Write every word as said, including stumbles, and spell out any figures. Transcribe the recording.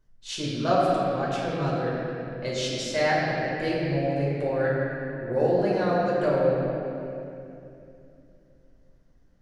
She loved to watch her mother as she sat at the big molding board, rolling out the dough.